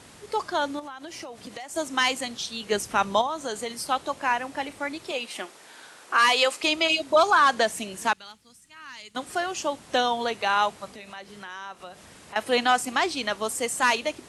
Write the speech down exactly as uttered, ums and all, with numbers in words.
tocando lá no show, que dessas mais antigas, famosas, eles só tocaram Californication. Aí eu fiquei meio bolada, assim, sabe? Ela falou assim, ah, não foi um show tão legal quanto eu imaginava. Aí eu falei, nossa, imagina, você sair daqui